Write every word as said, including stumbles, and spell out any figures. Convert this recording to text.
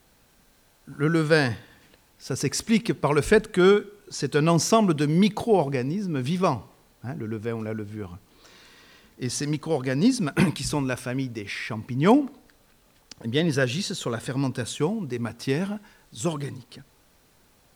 Le levain, ça s'explique par le fait que c'est un ensemble de micro-organismes vivants, hein, le levain ou la levure. Et ces micro-organismes, qui sont de la famille des champignons, eh bien, ils agissent sur la fermentation des matières organiques.